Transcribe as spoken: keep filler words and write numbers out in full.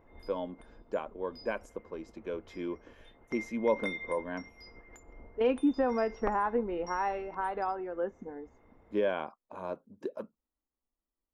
film dot org. That's the place to go to. Casey, welcome to the program. Thank you so much for having me. Hi, hi to all your listeners. Yeah, uh, th-